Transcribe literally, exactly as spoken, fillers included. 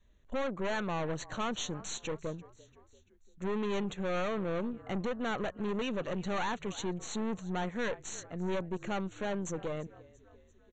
Poor Grandma was conscience-stricken, drew me into her own room, and did not let me leave it until after she had soothed my hurts and we had become friends again.